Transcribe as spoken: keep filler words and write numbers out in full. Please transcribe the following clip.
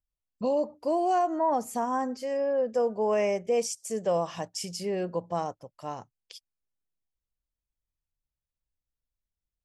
ここはもうさんじゅうど超えで湿度はちじゅうごパーセントとか、